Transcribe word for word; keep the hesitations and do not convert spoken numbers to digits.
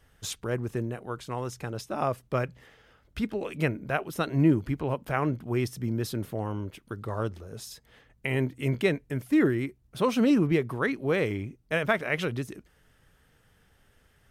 spread within networks and all this kind of stuff. But people, again, that was not new. People found ways to be misinformed regardless. And again, in theory, social media would be a great way. And in fact, actually, just